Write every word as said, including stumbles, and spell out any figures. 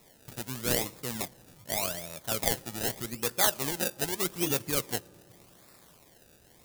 se tu vuoi, insomma, eh, al posto di essere libertà, volevo, volevo chiederti, ecco,